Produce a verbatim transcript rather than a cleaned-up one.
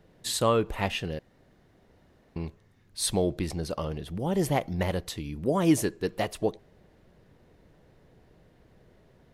So passionate. Small business owners. Why does that matter to you? Why is it that that's what